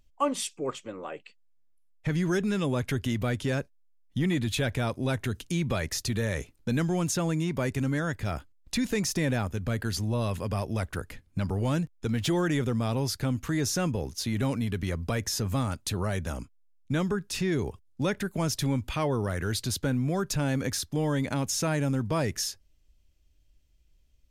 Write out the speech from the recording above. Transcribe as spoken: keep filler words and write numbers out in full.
unsportsmanlike. Have you ridden an electric e-bike yet? You need to check out Lectric E-Bikes today, the number one selling e-bike in America. Two things stand out that bikers love about Lectric. Number one, the majority of their models come pre-assembled, so you don't need to be a bike savant to ride them. Number two, Lectric wants to empower riders to spend more time exploring outside on their bikes.